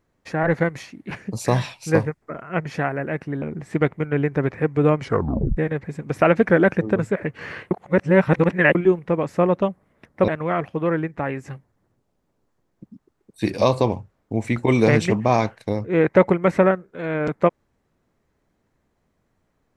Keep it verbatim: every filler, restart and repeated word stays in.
مش عارف امشي. صح صح. لازم امشي على الاكل اللي سيبك منه اللي انت بتحبه ده، مش تاني بحيث. بس على فكره الاكل التاني صحي. الحكومات اللي هي خدمتني كل يوم طبق سلطه، طبق انواع الخضار اللي انت عايزها. في اه طبعا، وفي كل فاهمني؟ هيشبعك آه. إيه، تاكل مثلا آه، طبق